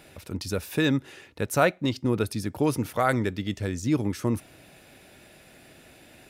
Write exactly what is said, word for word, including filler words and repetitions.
Und dieser Film, der zeigt nicht nur, dass diese großen Fragen der Digitalisierung schon